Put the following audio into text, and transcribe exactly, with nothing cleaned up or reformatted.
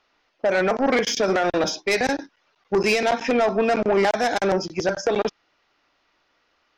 Per a no avorrir-se durant l'espera, podia anar fent alguna mullada en els guisats de les